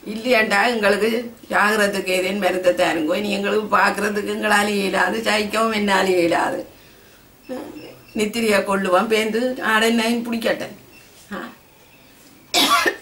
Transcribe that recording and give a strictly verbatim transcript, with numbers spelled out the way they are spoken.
இல்லையாண்டா எங்களுக்கு சாகிறதுக்கு ஏதேன்னு மருந்தை தாருங்கோ. இனி எங்களுக்கு பார்க்கறதுக்கு எங்களாலே இயலாது, சைக்கவும் என்னாலே இயலாது. நித்திரியா கொள்ளுவான் பேந்து ஆடை நான் பிடிக்கட்டேன்.